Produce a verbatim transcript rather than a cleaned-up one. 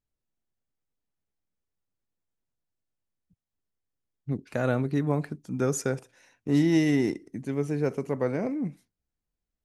Caramba, que bom que tudo deu certo. E, e você já tá trabalhando?